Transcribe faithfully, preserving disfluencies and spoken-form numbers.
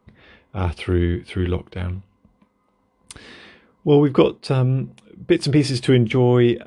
uh, through through lockdown. Well, we've got um, bits and pieces to enjoy